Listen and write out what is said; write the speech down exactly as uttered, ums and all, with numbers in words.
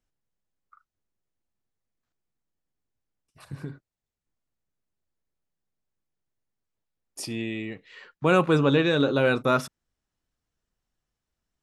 Sí, bueno, pues Valeria, la, la verdad,